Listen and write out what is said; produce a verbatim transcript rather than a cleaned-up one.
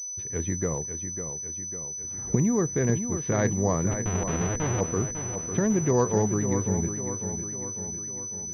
as you go, as you go, as you go, as you go. When you are finished with side one, helper, turn the door over using the